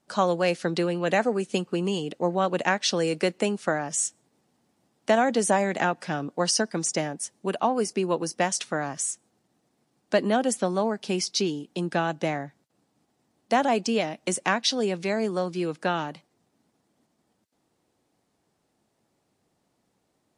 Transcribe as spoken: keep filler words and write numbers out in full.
call away from doing whatever we think we need or want would actually be a good thing for us. That our desired outcome or circumstance would always be what was best for us. But notice the lowercase g in God there. That idea is actually a very low view of God.